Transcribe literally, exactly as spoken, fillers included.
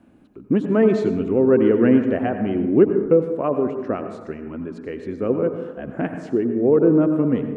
Miss Mason has already arranged to have me whip her father's trout stream when this case is over, and that's reward enough for me.